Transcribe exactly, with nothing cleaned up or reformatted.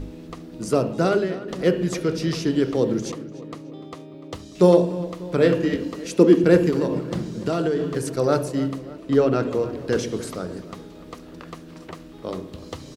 za dalje etničko čišćenje područja. To preti, što bi pretilo daljoj eskalaciji i onako teškog stanja. Hvala.